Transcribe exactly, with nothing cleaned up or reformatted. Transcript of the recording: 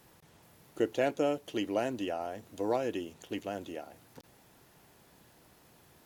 Cryptantha clevelandii, variety Clevelandii.